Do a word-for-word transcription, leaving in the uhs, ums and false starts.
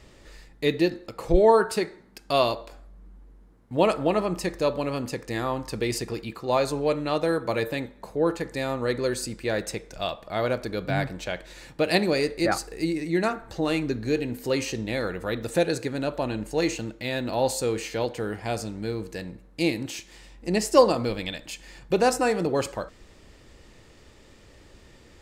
It did. A core ticked up. One, one of them ticked up, one of them ticked down to basically equalize with one another. But I think core ticked down, regular C P I ticked up. I would have to go back mm-hmm. and check. But anyway, it, it's yeah. you're not playing the good inflation narrative, right? The Fed has given up on inflation, and also Shelter hasn't moved an inch, and it's still not moving an inch. But that's not even the worst part.